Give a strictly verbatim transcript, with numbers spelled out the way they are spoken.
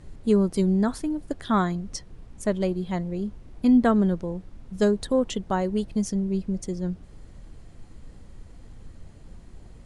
"You will do nothing of the kind," said Lady Henry, indomitable, though tortured by weakness and rheumatism.